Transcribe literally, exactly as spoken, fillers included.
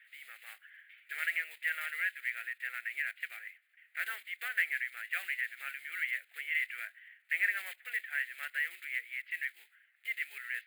ဒီမှာမှမြန်မာနိုင်ငံကိုပြန်လာလိုတဲ့သူတွေကလည်းပြန်လာနိုင်ခဲ့တာဖြစ်ပါတယ်။ဒါကြောင့်ဒီပနိုင်ငံတွေမှာရောက်နေတဲ့မြန်မာလူမျိုးတွေရဲ့အခွင့်အရေးတွေအတွက်နိုင်ငံတကာမှာဖွင့်လှစ်ထားတဲ့မြန်မာတန်ယုံတွေရဲ့အရေးချင်းတွေကိုမြင့်တင်ဖို့လိုတဲ့